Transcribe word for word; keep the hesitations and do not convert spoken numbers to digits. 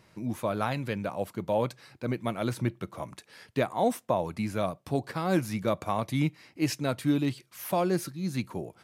Uferleinwände aufgebaut, damit man alles mitbekommt. Der Aufbau dieser Pokalsiegerparty ist natürlich volles Risiko.